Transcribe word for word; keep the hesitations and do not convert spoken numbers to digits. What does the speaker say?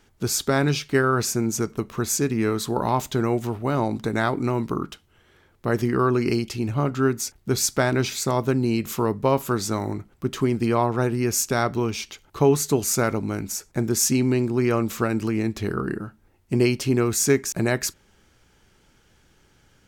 The Spanish garrisons at the Presidios were often overwhelmed and outnumbered. By the early eighteen hundreds, the Spanish saw the need for a buffer zone between the already established coastal settlements and the seemingly unfriendly interior. In eighteen oh six, an ex